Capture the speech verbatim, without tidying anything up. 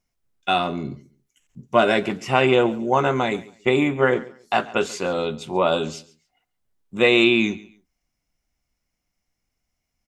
Um, but I could tell you one of my favorite episodes was they